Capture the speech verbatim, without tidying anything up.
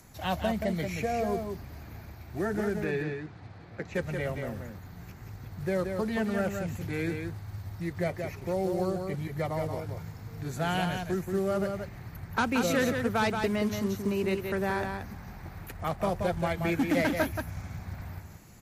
I think, I think in the show, show we're going to do a Chippendale memory. They're, They're pretty, pretty interesting, interesting to do. do. You've got, got the scroll work, and you've got all the design and proof-through of it. I'll be so sure to provide, provide dimensions needed for that. I thought, I thought that, that might be the case.